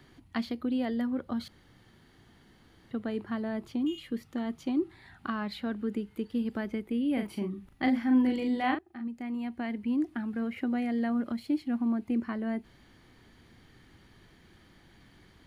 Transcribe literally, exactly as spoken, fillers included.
আশা করি আল্লাহর সবাই ভালো আছেন, সুস্থ আছেন আর সর্বদিক থেকে হেফাজতেই আছেন। আলহামদুলিল্লাহ, আমি তানিয়া পারভিন। আমরাও সবাই আল্লাহর অশেষ রহমতে ভালো আছি।